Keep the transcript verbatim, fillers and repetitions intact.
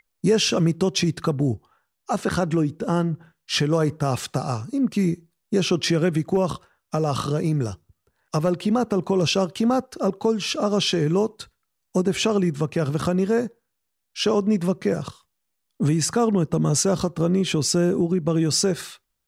יש אמיתות שהתקבעו. אף אחד לא יטען שלא הייתה הפתעה, אם כי יש עוד שירי ויכוח על האחראים לה. אבל כמעט על כל השאר, כמעט על כל שאר השאלות, עוד אפשר להתווכח, וכנראה שעוד נתווכח. והזכרנו את המעשה החתרני שעושה אורי בר יוסף,